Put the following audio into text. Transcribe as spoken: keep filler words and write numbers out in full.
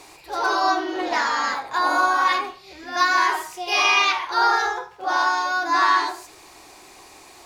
Tumlar og vaske opp og vask.